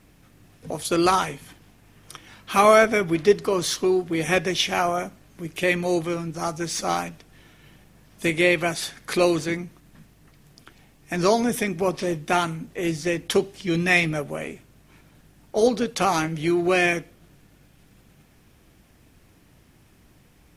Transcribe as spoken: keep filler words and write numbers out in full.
of the life. However, we did go through, we had a shower, we came over on the other side. They gave us clothing. And the only thing what they've done is they took your name away. All the time you were